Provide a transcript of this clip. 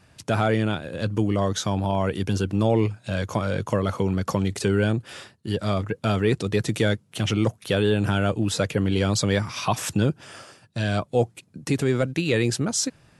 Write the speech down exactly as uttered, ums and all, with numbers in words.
Det här är ett bolag som har i princip noll eh, korrelation med konjunkturen i övr- övrigt och det tycker jag kanske lockar i den här osäkra miljön som vi har haft nu. Eh, och tittar vi värderingsmässigt